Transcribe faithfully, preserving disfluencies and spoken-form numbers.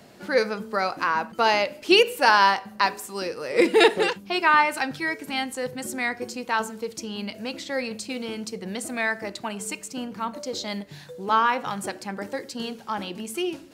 approve of Bro app, but pizza, absolutely. Hey guys, I'm Kira Kazantzis, Miss America two thousand fifteen. Make sure you tune in to the Miss America twenty sixteen competition live on September thirteenth on A B C.